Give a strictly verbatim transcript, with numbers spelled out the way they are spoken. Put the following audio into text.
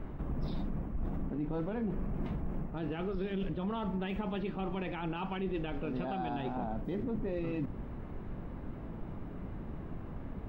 પછી ખબર પડે ને. હા જાગૃત જમણો હાથ નાખ્યા પછી ખબર પડે કે આ ના પાડી હતી ડાક્ટર છતાં મેં નાખ્યા. તે તો તે